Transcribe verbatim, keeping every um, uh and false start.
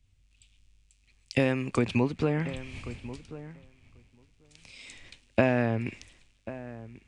Um, going to multiplayer. Um, going to multiplayer. Um, um.